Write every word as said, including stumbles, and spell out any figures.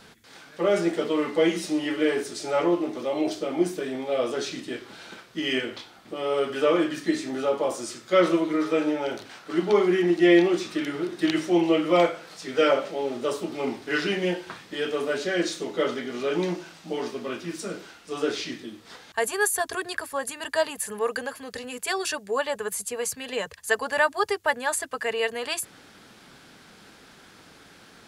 Праздник, который поистине является всенародным, потому что мы стоим на защите и обеспечиваем безопасность каждого гражданина. В любое время дня и ночи телефон ноль два всегда он в доступном режиме, и это означает, что каждый гражданин может обратиться за защитой. Один из сотрудников, Владимир Голицын, в органах внутренних дел уже более двадцати восьми лет. За годы работы поднялся по карьерной лестнице.